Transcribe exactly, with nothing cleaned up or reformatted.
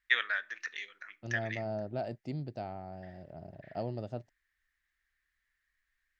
ايه ولا قدمت لايه ولا انا بتعمل ايه؟ ما لا التيم بتاع، آه، اول ما دخلت